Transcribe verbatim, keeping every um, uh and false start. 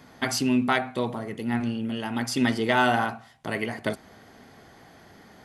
máximo impacto, para que tengan la máxima llegada, para que las personas